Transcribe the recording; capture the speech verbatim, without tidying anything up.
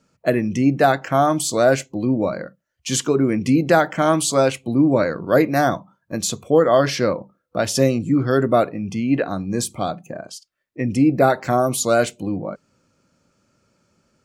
at Indeed.com slash Blue Wire. Just go to Indeed.com slash Blue Wire right now and support our show by saying you heard about Indeed on this podcast. Indeed.com slash Blue Wire.